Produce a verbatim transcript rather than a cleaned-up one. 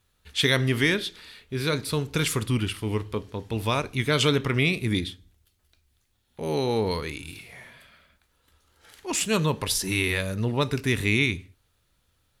Chega a minha vez e diz, olha, são três farturas, por favor, para, para, para levar. E o gajo olha para mim e diz, oi, o senhor não aparecia, não levanta-te e ri.